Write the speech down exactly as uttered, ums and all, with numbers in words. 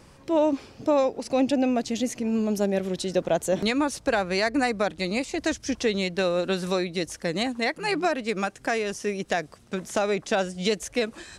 Po, po ukończonym macierzyńskim mam zamiar wrócić do pracy. Nie ma sprawy, jak najbardziej. Niech się też przyczyni do rozwoju dziecka, nie? Jak najbardziej. Matka jest i tak cały czas dzieckiem.